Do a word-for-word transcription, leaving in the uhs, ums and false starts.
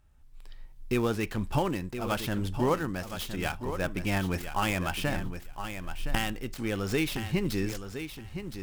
It was a component of Hashem's broader message to Yaakov that began with I am Hashem, and its realization hinges